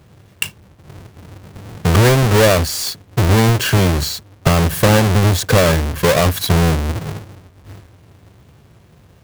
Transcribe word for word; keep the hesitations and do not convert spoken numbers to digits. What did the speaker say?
Green grass, green trees, and fine blue sky for afternoon.